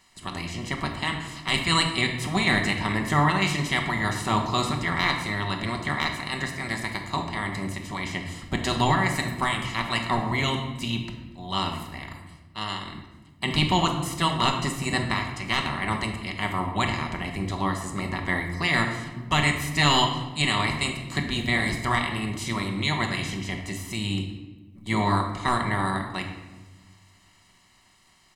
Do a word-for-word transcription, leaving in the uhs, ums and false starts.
relationship with him. I feel like it's weird to come into a relationship where you're so close with your ex and you're living with your ex. I understand there's like a co-parenting situation, but Dolores and Frank have like a real deep love there. Um, and people would still love to see them back together. I don't think it ever would happen. I think Dolores has made that very clear, but it's still, you know, I think could be very threatening to a new relationship to see your partner like